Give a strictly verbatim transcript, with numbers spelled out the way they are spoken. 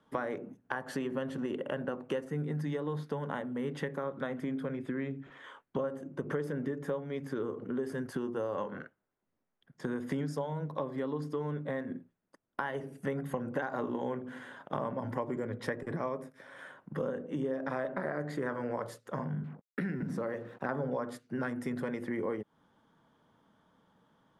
If I actually eventually end up getting into Yellowstone, I may check out nineteen twenty-three. But the person did tell me to listen to the um, to the theme song of Yellowstone, and I think from that alone, um, I'm probably gonna check it out. But yeah, I, I actually haven't watched um sorry, I haven't watched nineteen twenty-three or